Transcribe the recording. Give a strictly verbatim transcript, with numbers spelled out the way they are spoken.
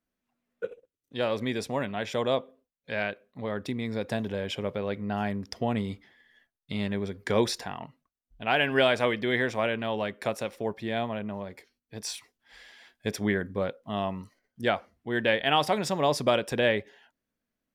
Yeah, it was me this morning. I showed up at well, our team meeting's at ten today. I showed up at like nine twenty, and it was a ghost town. And I didn't realize how we do it here, so I didn't know like cuts at four p.m. I didn't know like it's it's weird, but um, yeah, weird day. And I was talking to someone else about it today.